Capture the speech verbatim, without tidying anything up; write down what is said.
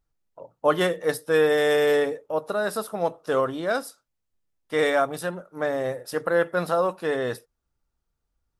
Oye, este, otra de esas como teorías que a mí se me, siempre he pensado que